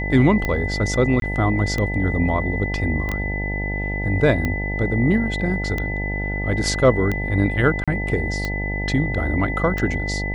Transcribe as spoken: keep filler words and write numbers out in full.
In one place, I suddenly found myself near the model of a tin mine. And then, by the merest accident, I discovered in an airtight case two dynamite cartridges.